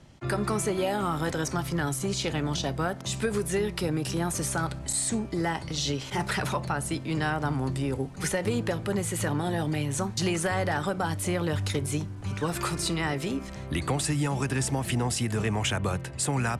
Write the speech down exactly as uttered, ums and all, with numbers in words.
Comme conseillère en redressement financier chez Raymond Chabot, je peux vous dire que mes clients se sentent soulagés après avoir passé une heure dans mon bureau. Vous savez, ils ne perdent pas nécessairement leur maison. Je les aide à rebâtir leur crédit. Ils doivent continuer à vivre. Les conseillers en redressement financier de Raymond Chabot sont là